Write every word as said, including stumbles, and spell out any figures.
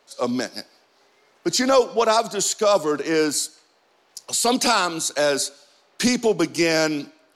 a minute. But you know, what I've discovered is sometimes as people begin